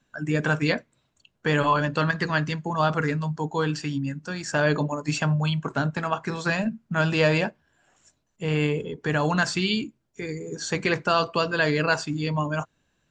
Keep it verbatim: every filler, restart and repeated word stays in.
al día tras día, pero eventualmente con el tiempo uno va perdiendo un poco el seguimiento y sabe como noticias muy importantes nomás que suceden, no el día a día. Eh, pero aún así, eh, sé que el estado actual de la guerra sigue más o menos